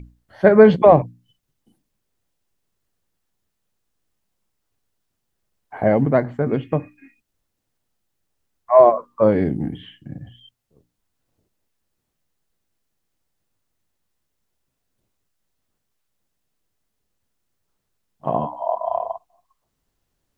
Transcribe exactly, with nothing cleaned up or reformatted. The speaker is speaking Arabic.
Eh ben, je pas. حيوان بتاع كسر قشطة. اه طيب مش مش اه